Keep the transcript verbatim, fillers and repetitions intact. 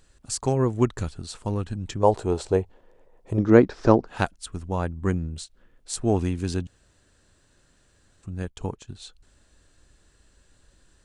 A score of woodcutters followed him tumultuously, in great felt hats with wide brims, swarthy visaged from their torches.